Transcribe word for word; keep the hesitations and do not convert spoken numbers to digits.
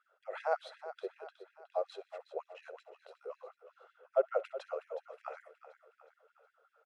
Perhaps he continued, passing from one gentleman to the other. I'd better tell you all the fact.